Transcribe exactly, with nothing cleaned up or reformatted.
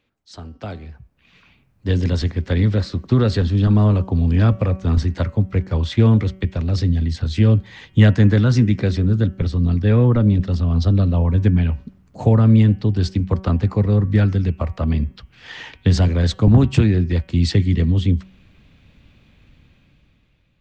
Santague. Desde la Secretaría de Infraestructura se hace un llamado a la comunidad para transitar con precaución, respetar la señalización y atender las indicaciones del personal de obra mientras avanzan las labores de mejoramiento de este importante corredor vial del departamento. Les agradezco mucho y desde aquí seguiremos informando.